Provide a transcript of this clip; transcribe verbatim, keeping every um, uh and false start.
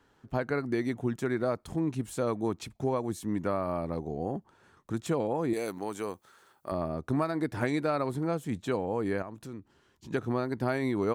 발가락 네 개 골절이라 통 깁스하고 집콕하고 있습니다라고. 그렇죠. 예, 뭐 저 아, 그만한 게 다행이다라고 생각할 수 있죠. 예, 아무튼 진짜 그만한 게 다행이고요.